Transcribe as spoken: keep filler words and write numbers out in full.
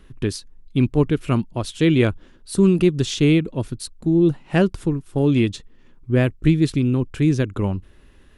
cactus imported from Australia soon gave the shade of its cool, healthful foliage where previously no trees had grown.